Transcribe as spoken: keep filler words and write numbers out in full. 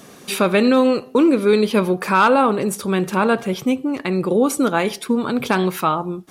Durch Verwendung ungewöhnlicher vokaler und instrumentaler Techniken einen großen Reichtum an Klangfarben.